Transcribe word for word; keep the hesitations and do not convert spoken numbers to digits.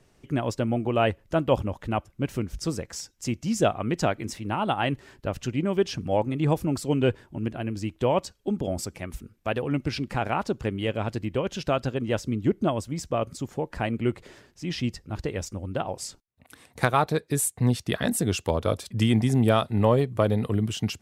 Gegner aus der Mongolei dann doch noch knapp mit fünf zu sechs. Zieht dieser am Mittag ins Finale ein, darf Djurdinovic morgen in die Hoffnungsrunde und mit einem Sieg dort um Bronze kämpfen. Bei der olympischen Karate-Premiere hatte die deutsche Starterin Jasmin Jüttner aus Wiesbaden zuvor kein Glück. Sie schied nach der ersten Runde aus. Karate ist nicht die einzige Sportart, die in diesem Jahr neu bei den Olympischen Spielen